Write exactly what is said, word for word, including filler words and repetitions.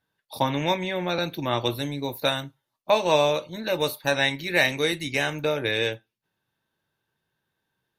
خانوما می اومدن تو مغازه می گفتن آقا این لباس پلنگی رنگای دیگه هم داره؟